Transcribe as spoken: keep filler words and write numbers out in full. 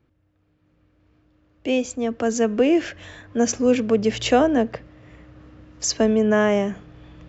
песня позабыв на службу девчонок вспоминая